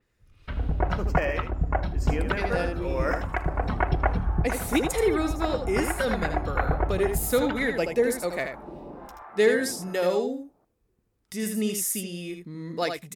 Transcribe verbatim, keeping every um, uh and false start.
Okay. Is he a member or? I think Teddy Roosevelt is a member, but it's so weird. Like, there's okay. There's no Disney Sea, like